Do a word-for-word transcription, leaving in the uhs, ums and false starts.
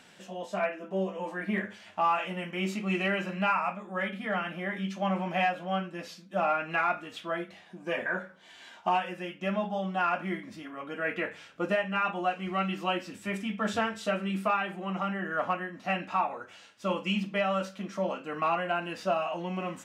this whole side of the boat over here. Uh, and then basically there is a knob right here on here. Each one of them has one. This uh, knob that's right there uh, is a dimmable knob. Here you can see it real good right there. But that knob will let me run these lights at fifty percent, seventy-five, one hundred, or one hundred ten power. So these ballasts control it. They're mounted on this uh, aluminum